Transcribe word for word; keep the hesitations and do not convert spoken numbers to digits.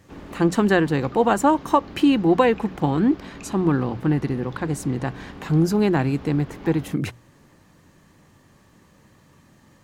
당첨자를 저희가 뽑아서 커피 모바일 쿠폰 선물로 보내드리도록 하겠습니다. 방송의 날이기 때문에 특별히 준비